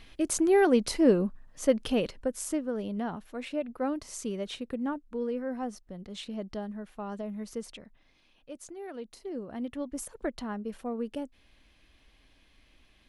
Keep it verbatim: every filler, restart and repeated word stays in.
"It's nearly two," said Kate, but civilly enough, for she had grown to see that she could not bully her husband as she had done her father and her sister. "It's nearly two, and it will be supper time before we get